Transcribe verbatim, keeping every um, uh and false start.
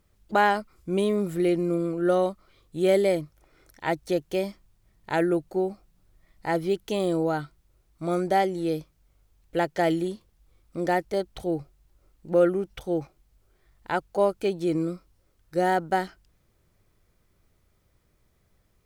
Kpa mivlenu lo yele acheke aloko aviekewa mandalie plakali ngatetro gbolutro akokejenu gaba